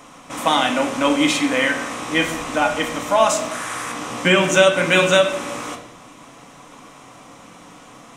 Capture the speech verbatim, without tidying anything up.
fine, no, no issue there. If the, if the frost builds up and builds up,